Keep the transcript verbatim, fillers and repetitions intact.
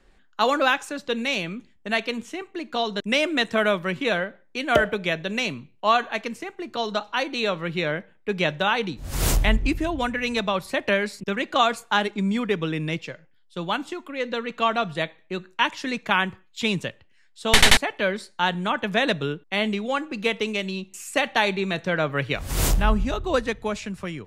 I want to access the name, then I can simply call the name method over here in order to get the name. Or I can simply call the I D over here to get the I D. And if you're wondering about setters, the records are immutable in nature. So once you create the record object, you actually can't change it. So the setters are not available and you won't be getting any set I D method over here. Now here goes a question for you.